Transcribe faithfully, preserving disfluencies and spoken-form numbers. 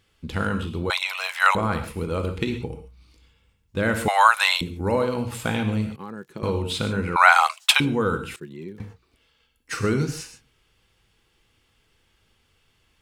in terms of the way you live your life with other people. Therefore, the Royal Family Honor Code centers around two words for you: truth